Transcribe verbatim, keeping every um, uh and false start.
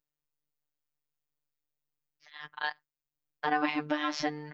أنا بحبها عشان